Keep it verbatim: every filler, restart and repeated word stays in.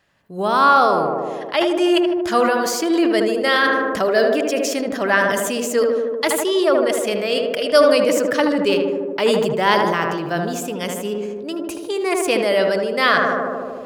ꯋꯥꯎ! ꯑꯩꯗꯤ ꯊꯧꯔꯝ ꯁꯤꯜꯂꯤꯕꯅꯤꯅ ꯊꯧꯔꯝꯒꯤ ꯆꯦꯛꯁꯤꯟ ꯊꯧꯔꯥꯡ ꯑꯁꯤꯁꯨ ꯑꯁꯤ ꯌꯧꯅ ꯁꯦꯟꯅꯩ ꯀꯩꯗꯧꯉꯩꯗꯁꯨ ꯈꯜꯂꯨꯗꯦ꯫ ꯑꯩꯒꯤꯗ ꯂꯥꯛꯂꯤꯕ ꯃꯤꯁꯤꯡ ꯑꯁꯤ ꯅꯤꯡꯊꯤꯅ ꯁꯦꯟꯅꯔꯕꯅꯤꯅ